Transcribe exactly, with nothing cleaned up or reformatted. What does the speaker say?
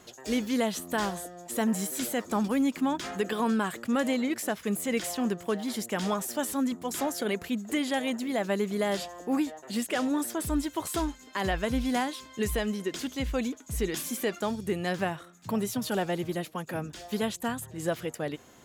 Les Village Stars. Samedi six septembre uniquement, de grandes marques mode et luxe offrent une sélection de produits jusqu'à moins soixante-dix pour cent sur les prix déjà réduits La Vallée Village. Oui, jusqu'à moins soixante-dix pour cent. À La Vallée Village, le samedi de toutes les folies, c'est le six septembre dès neuf heures. Conditions sur la vallée village point com. Village Stars, les offres étoilées.